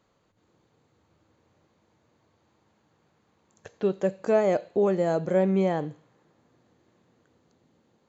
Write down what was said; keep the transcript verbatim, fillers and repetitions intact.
кто такая оля абрамян